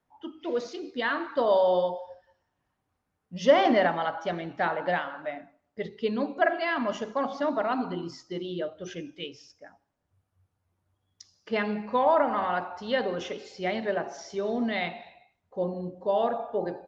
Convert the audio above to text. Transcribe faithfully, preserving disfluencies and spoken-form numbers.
tutto questo impianto genera malattia mentale grave, perché non parliamo, cioè qua non stiamo parlando dell'isteria ottocentesca, che è ancora una malattia dove si ha in relazione con un corpo che